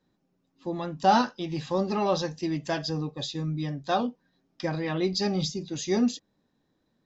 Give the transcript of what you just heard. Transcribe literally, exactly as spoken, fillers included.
Fomentar i difondre les activitats d'educació ambiental que realitzen institucions.